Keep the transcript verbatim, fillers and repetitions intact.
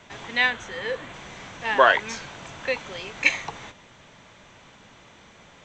pronounce it um, right quickly.